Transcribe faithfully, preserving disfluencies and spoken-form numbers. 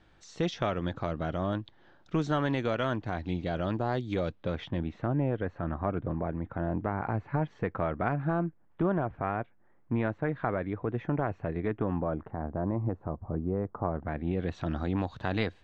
سه چهارم کاربران، روزنامه‌نگاران، تحلیلگران و یادداشت نویسان رسانه‌ها رو دنبال می‌کنند و از هر سه کاربر هم دو نفر نیازهای خبری خودشون رو از طریق دنبال کردن حساب‌های کاربری رسانه‌های مختلف